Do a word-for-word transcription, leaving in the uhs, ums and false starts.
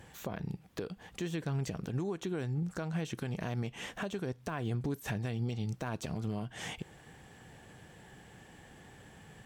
反的，就是刚刚讲的，如果这个人刚开始跟你暧昧，他就可以大言不惭在你面前大讲什么